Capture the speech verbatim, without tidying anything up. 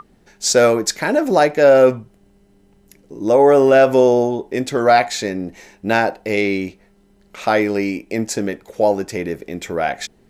So it's kind of like a lower level interaction, not a highly intimate qualitative interaction.